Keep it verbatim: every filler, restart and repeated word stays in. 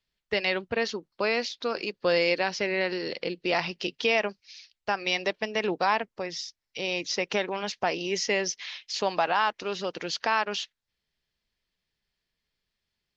tener un presupuesto y poder hacer el, el viaje que quiero. También depende del lugar, pues eh, sé que algunos países son baratos, otros caros.